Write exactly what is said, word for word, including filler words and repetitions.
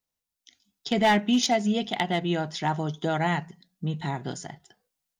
که در بیش از یک ادبیات رواج دارد میپردازد.